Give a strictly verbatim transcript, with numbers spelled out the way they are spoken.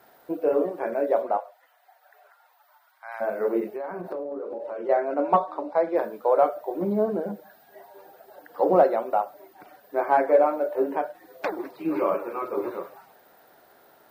Tôi tưởng thằng nó giọng độc. À, rồi vì ráng tu rồi một thời gian nó mất không thấy cái hình cô đó cũng nhớ nữa, cũng là giọng độc. Rồi hai cái đó nó thử thách, cũng chiêu rồi cho nó đủ rồi.